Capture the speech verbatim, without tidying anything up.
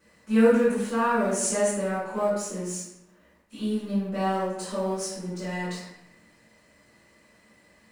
The odor of the flowers says there are corpses. The evening bell tolls for the dead.